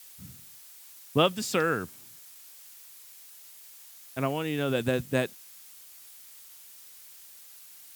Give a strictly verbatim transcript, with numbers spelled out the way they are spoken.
Love to serve. And I want you to know that that that